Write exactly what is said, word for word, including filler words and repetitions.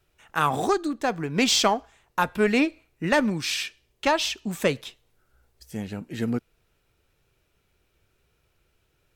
Un redoutable méchant appelé la mouche. Cash ou fake? Putain, je, je me...